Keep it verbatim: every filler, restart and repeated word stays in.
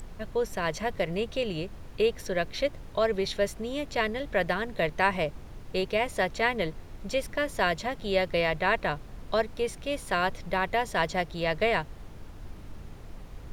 को साझा करने के लिए एक सुरक्षित और विश्वसनीय चैनल प्रदान करता है, एक ऐसा चैनल जिसका साझा किया गया डाटा और किसके साथ डाटा साझा किया गया